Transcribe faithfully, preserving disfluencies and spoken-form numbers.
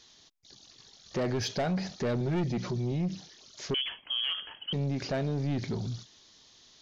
Der Gestank der Mülldeponie zog in die kleine Siedlung.